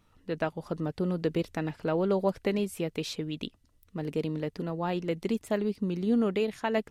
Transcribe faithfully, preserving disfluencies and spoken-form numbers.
د دغه خدماتونو د بیرته نښلولو غوښتنې زیاتې شوې دي. ملګري ملتونه وايي له درې څلوېښت میلیونو ډیر خلک